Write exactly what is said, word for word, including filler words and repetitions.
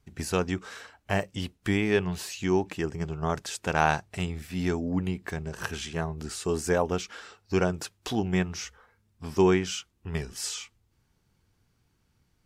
episódio, a I P anunciou que a linha do Norte estará em via única na região de Sozelas durante pelo menos dois meses.